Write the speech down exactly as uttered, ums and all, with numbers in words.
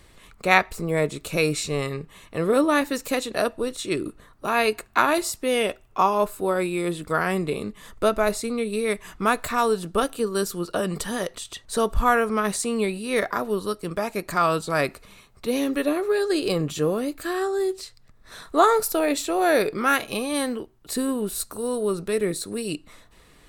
gaps in your education, and real life is catching up with you. Like, I spent all four years grinding, but by senior year, my college bucket list was untouched. So part of my senior year, I was looking back at college like, damn, did I really enjoy college? Long story short, my end to school was bittersweet.